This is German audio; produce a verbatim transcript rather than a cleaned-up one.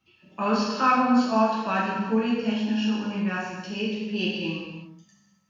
Austragungsort war die Polytechnische Universität Peking.